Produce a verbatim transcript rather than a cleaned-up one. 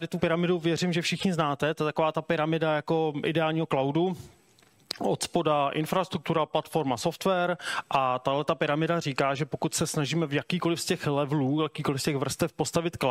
Tu pyramidu věřím, že všichni znáte, to je taková ta pyramida jako ideálního cloudu. Od spoda infrastruktura, platforma, software a tahle ta pyramida říká, že pokud se snažíme v jakýkoliv z těch levelů, jakýkoliv z těch vrstev postavit cloud,